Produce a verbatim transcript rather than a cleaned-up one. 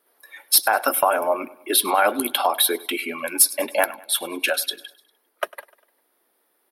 Spathiphyllum is mildly toxic to humans and animals when ingested.